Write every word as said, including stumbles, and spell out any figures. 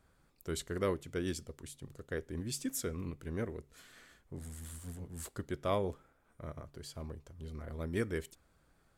То есть, когда у тебя есть, допустим, какая-то инвестиция, ну, например, вот в, в, в капитал той самой, там, не знаю, Ламеды,